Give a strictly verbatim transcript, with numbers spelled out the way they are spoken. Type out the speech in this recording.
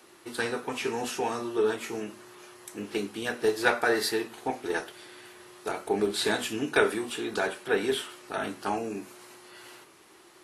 Eles ainda continuam suando durante um, um tempinho até desaparecerem por completo. Tá? Como eu disse antes, nunca vi utilidade para isso. Tá? Então